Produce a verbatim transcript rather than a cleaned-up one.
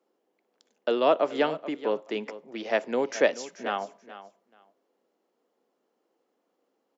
A lot of young people think we have no threats now.